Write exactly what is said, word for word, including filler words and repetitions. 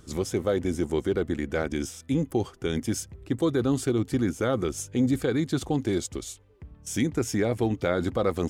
você vai desenvolver habilidades importantes que poderão ser utilizadas em diferentes contextos. Sinta-se à vontade para avançar